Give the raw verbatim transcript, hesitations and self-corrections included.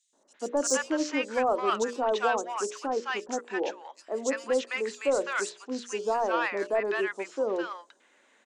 But that the sacred love in which I want excite perpetual, and which makes me thirst with sweet desires, may better be fulfilled.